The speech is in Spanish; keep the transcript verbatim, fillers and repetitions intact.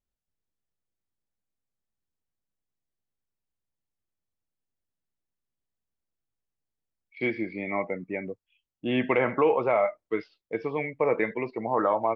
Sí, sí, sí, no, te entiendo. Y por ejemplo, o sea, pues estos son pasatiempos los que hemos hablado más